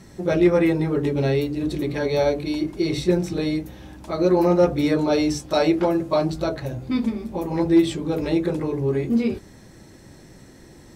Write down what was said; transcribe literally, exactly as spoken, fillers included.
पहली बार इन्नी वड्डी बनाई जिस लिखा गया कि एशियंस ਲਈ अगर उन्होंने बी एम आई सताई पॉइंट पाँच तक है और उन्होंने शुगर नहीं कंट्रोल हो रही